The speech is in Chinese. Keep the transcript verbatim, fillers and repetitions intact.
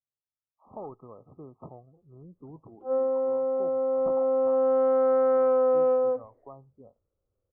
后者是从民族主义和共和派上坚持的关键。